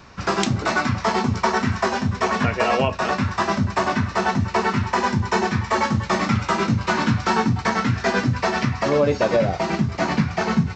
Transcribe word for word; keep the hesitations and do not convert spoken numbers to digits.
Esta queda guapa. Muy bonita queda.